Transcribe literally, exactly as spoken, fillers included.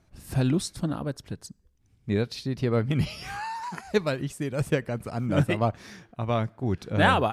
Verlust von Arbeitsplätzen. Nee, das steht hier bei mir nicht. Weil ich sehe das ja ganz anders, aber, aber gut. Äh. Ja, aber